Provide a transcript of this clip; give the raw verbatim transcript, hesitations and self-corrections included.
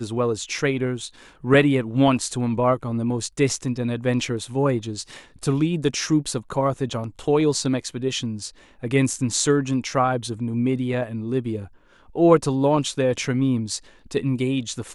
as well as traders, ready at once to embark on the most distant and adventurous voyages, to lead the troops of Carthage on toilsome expeditions against insurgent tribes of Numidia and Libya, or to launch their triremes to engage the